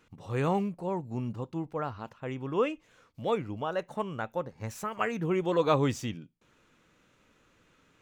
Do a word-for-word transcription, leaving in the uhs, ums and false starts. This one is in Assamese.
ভয়ংকৰ গোন্ধটোৰ পৰা হাত সাৰিবলৈ মই ৰুমাল এখন নাকত হেঁচা মাৰি ধৰিব লগা হৈছিল।